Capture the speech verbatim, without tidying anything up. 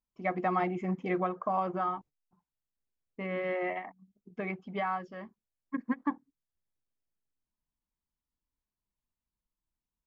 Ti capita mai di sentire qualcosa? Se tutto che ti piace?